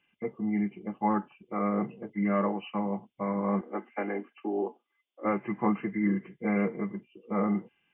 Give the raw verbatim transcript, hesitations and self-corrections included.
community effort. Uh, we are also uh, planning to uh, to contribute uh, with um,